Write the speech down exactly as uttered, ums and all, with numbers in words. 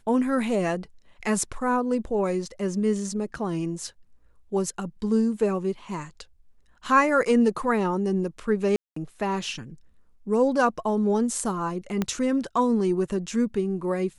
On her head, as proudly poised as Missus McLean's, was a blue velvet hat, higher in the crown than the prevailing fashion, rolled up on one side and trimmed only with a drooping gray